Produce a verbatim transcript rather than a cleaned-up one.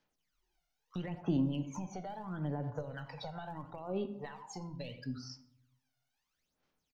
I Latini si insediarono nella zona che chiamarono poi Latium Vetus.